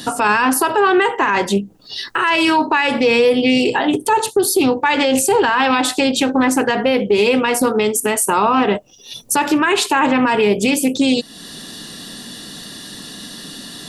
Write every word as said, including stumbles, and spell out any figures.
só pela metade. Aí o pai dele, ele tá tipo assim, o pai dele, sei lá, eu acho que ele tinha começado a beber mais ou menos nessa hora. Só que mais tarde a Maria disse que